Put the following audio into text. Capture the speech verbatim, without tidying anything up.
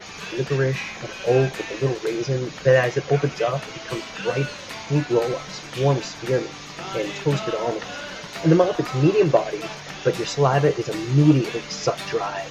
licorice, kind of oak with a little raisin, that as it opens up, it becomes bright pink roll-ups, warm spearmint, and toasted almonds. And the mouth is medium bodied, but your saliva is immediately sucked dry.